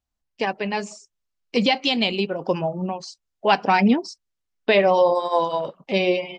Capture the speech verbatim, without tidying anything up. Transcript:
que apenas, ya tiene el libro como unos cuatro años, pero eh,